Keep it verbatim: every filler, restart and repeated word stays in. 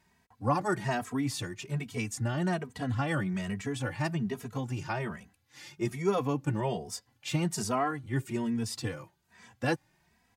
Robert Half research indicates nine out of ten hiring managers are having difficulty hiring. If you have open roles, chances are you're feeling this too. That's